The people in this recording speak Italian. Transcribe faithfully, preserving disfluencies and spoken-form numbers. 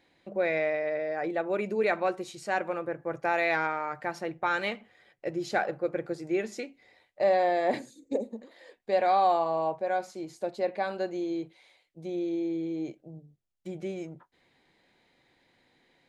Comunque i lavori duri a volte ci servono per portare a casa il pane, eh, dicia- co- per così dirsi. Eh, però, però sì, sto cercando di, di- di- di